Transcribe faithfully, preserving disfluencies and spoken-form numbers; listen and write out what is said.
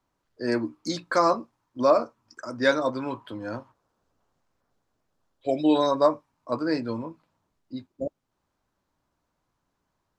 E, ilk Kaan'la diğerinin adını unuttum ya. Tombul olan adam adı neydi onun? İlk Kaan.